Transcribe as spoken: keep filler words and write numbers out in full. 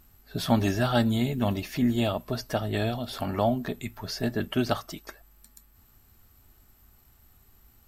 Ce sont des araignées dont les filières postérieures sont longues et possèdent deux articles.